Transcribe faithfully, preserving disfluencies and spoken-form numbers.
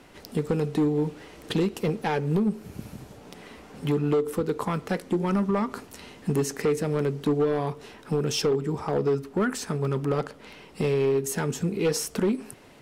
you're going to do click and add new. You look for the contact you want to block. In this case, I'm going to do a, I'm going to show you how this works. I'm going to block a Samsung S three.